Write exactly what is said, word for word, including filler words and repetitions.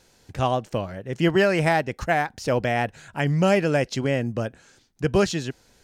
called for it. If you really had to crap so bad, I might have let you in, but the bushes are